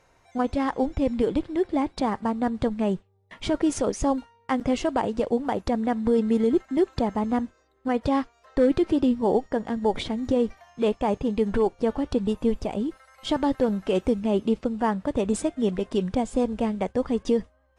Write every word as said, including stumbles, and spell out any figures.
Ngoài ra uống thêm nửa lít nước lá trà ba năm trong ngày. Sau khi sổ xong, ăn theo số bảy và uống bảy trăm năm mươi mi li lít nước trà ba năm. Ngoài ra, tối trước khi đi ngủ cần ăn bột sắn dây để cải thiện đường ruột do quá trình đi tiêu chảy. Sau ba tuần kể từ ngày đi phân vàng có thể đi xét nghiệm để kiểm tra xem gan đã tốt hay chưa.